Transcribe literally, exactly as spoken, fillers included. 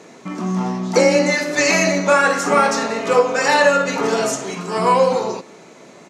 And if anybody's watching, it don't matter because we grown.